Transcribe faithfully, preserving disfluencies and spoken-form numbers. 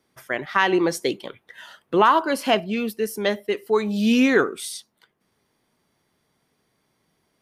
friend. Highly mistaken. Bloggers have used this method for years.